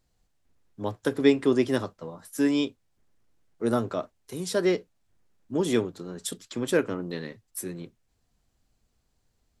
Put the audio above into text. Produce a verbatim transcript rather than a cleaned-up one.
全く勉強できなかったわ。普通に、俺なんか、電車で文字読むと、ね、ちょっと気持ち悪くなるんだよね、普通に。